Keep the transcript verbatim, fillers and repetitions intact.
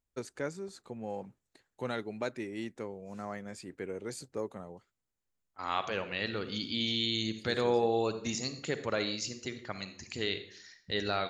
los casos como con algún batidito o una vaina así, pero el resto todo con agua. Ah, pero Melo, y, y Sí, sí, sí. pero dicen que por ahí científicamente que el agua